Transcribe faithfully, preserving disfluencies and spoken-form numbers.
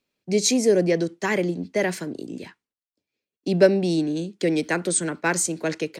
decisero di adottare l'intera famiglia. I bambini, che ogni tanto sono apparsi in qualche